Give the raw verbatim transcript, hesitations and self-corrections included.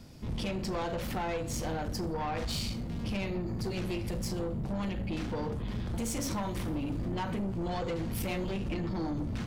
came to other fights uh, to watch, came to Invicta to corner people. This is home for me, nothing more than family and home.